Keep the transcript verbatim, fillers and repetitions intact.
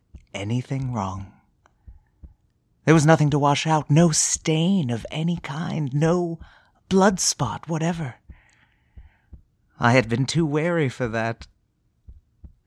anything wrong. There was nothing to wash out, no stain of any kind, no blood spot whatever. I had been too wary for that.